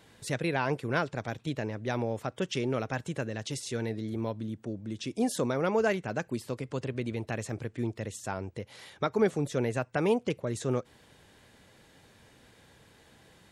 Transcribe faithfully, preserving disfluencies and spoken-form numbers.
Si aprirà anche un'altra partita, ne abbiamo fatto cenno, la partita della cessione degli immobili pubblici. Insomma, è una modalità d'acquisto che potrebbe diventare sempre più interessante. Ma come funziona esattamente e quali sono